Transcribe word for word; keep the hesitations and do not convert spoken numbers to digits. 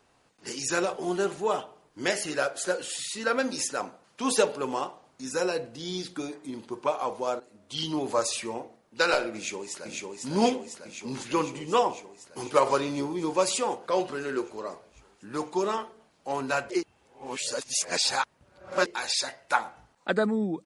Mais ils allaient, on leur voit. Mais c'est la, c'est la même islam. Tout simplement, ils allaient dire qu'il ne peut pas avoir d'innovation dans la religion islamique. Nous, nous disons du non. On peut avoir une innovation. Quand on prenait le Coran, le Coran, on l'a dit à chaque temps. Adamou